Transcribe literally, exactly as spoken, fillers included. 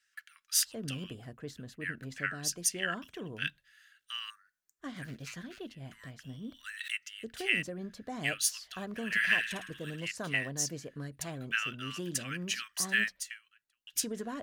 So maybe her Christmas wouldn't be so bad this year after all. I haven't decided yet, Desmond. The twins are in Tibet. I'm going to catch up with them in the summer when I visit my parents in New Zealand, and she was about